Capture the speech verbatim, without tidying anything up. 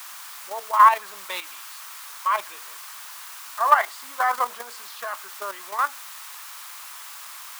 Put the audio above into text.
More wives and babies. My goodness. All right, see you guys on Genesis chapter thirty-one.